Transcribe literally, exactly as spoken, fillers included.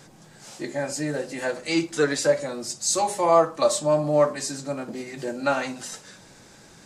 You can see that you have eight thirty seconds so far, plus one more. This is going to be the ninth